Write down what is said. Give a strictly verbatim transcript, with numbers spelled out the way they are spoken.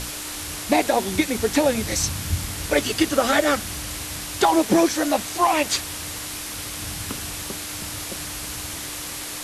Mad Dog will get me for telling you this, but if you get to the hideout, don't approach from the front!